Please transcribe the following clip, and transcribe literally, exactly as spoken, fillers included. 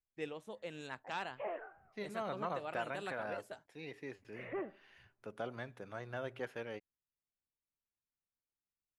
del oso en la cara. Sí, Esa no, cosa no, te va a arrancar la cabeza. Sí, sí, sí. Totalmente, no hay nada que hacer ahí.